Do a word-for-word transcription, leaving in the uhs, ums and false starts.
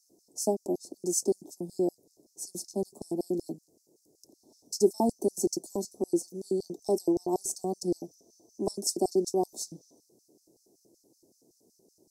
separate and distinct from here, seems clinical and alien. To divide things into categories of me and other while I stand here, months without interaction.